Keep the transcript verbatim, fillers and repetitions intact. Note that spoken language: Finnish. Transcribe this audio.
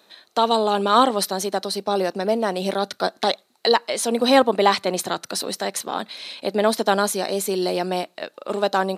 tavallaan mä arvostan sitä tosi paljon, että me mennään niihin ratka- tai se on niin kuin helpompi lähteä niistä ratkaisuista, eikö vaan? Että me nostetaan asia esille ja me ruvetaan niin